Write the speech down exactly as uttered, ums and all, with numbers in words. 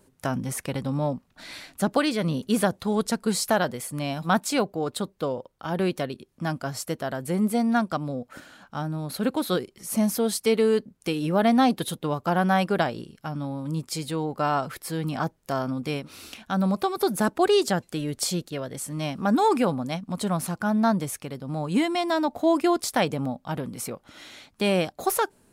たんですけれども、ザポリージャにいざ到着したらですね、街をこうちょっと歩いたりなんかしてたら、全然なんかもうあのそれこそ戦争してるって言われないとちょっとわからないぐらいあの日常が普通にあったので、もともとザポリージャっていう地域はですね、まあ、農業もねもちろん盛んなんですけれども、有名なあの工業地帯でもあるんですよ。でコサッ